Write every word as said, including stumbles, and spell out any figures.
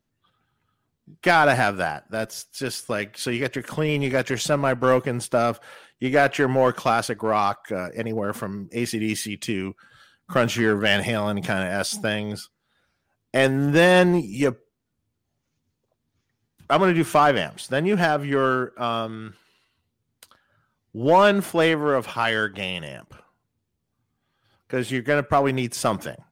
Gotta have that. That's just like, so you got your clean, you got your semi-broken stuff, you got your more classic rock, uh, anywhere from A C D C to crunchier Van Halen kind of S things. And then you, I'm going to do five amps. Then you have your um, one flavor of higher gain amp, because you're going to probably need something.